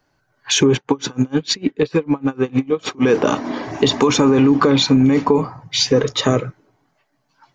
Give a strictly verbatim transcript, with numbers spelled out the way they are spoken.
Su esposa Nancy es hermana de Lilo Zuleta, esposa de Lucas Gnecco Cerchar.